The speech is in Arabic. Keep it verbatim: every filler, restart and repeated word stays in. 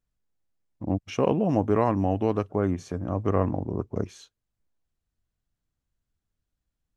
ما شاء الله ما بيراعي الموضوع ده كويس يعني، اه بيراعي الموضوع ده كويس.